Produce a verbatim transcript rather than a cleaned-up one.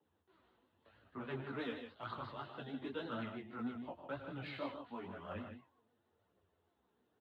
Roedd e'n gret achos athyn ni gyda nain i brynu popeth yn y siop flwyddyn yma.